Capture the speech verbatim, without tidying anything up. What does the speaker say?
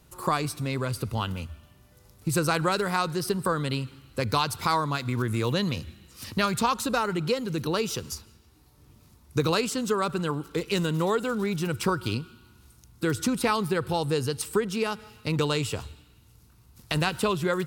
Christ may rest upon me. He says, I'd rather have this infirmity that God's power might be revealed in me. Now he talks about it again to the Galatians. The Galatians are up in the, in the northern region of Turkey. There's two towns there Paul visits, Phrygia and Galatia. And that tells you everything